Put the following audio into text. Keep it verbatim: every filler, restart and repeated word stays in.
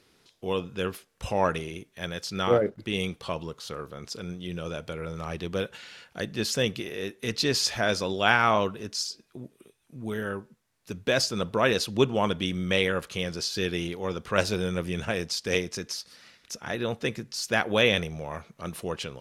or their party, and it's not right. being public servants. And you know that better than I do. But I just think it, it just has allowed, it's where the best and the brightest would want to be mayor of Kansas City or the president of the United States. It's, it's I don't think it's that way anymore, unfortunately.